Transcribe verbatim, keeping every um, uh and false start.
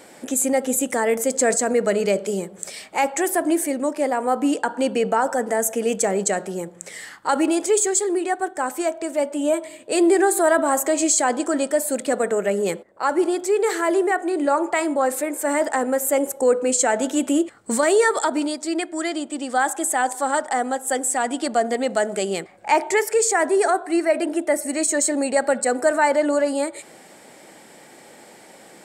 किसी न किसी कारण से चर्चा में बनी रहती हैं। एक्ट्रेस अपनी फिल्मों के अलावा भी अपने बेबाक अंदाज के लिए जानी जाती हैं। अभिनेत्री सोशल मीडिया पर काफ़ी एक्टिव रहती है। इन दिनों स्वरा भास्कर की शादी को लेकर सुर्खियां बटोर रही हैं। अभिनेत्री ने हाल ही में अपने long time boyfriend Fahad Ahmad संग कोर्ट में शादी की थी। वहीं अब अभिनेत्री ने पूरे रीति रिवाज के साथ फहद अहमद संग शादी के बंधन में बंध गई हैं। एक्ट्रेस की शादी और प्री वेडिंग की तस्वीरें सोशल मीडिया पर जमकर वायरल हो रही हैं।